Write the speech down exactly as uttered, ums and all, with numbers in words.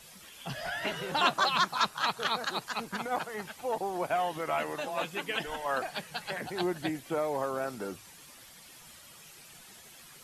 Knowing full well that I would walk the door and it would be so horrendous.